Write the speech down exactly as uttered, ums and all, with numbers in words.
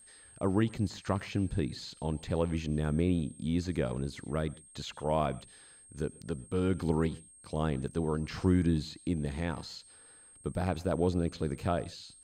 a reconstruction piece on television now many years ago, and as Ray described, the, the burglary claim that there were intruders in the house. But perhaps that wasn't actually the case.